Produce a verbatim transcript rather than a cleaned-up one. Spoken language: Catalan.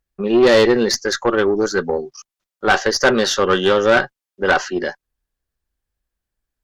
família eren les tres corregudes de bous, la festa més sorollosa de la fira.